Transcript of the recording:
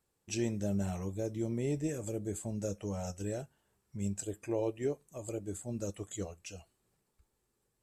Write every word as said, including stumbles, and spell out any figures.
Leggenda analoga, Diomede avrebbe fondato Adria, mentre Clodio avrebbe fondato Chioggia.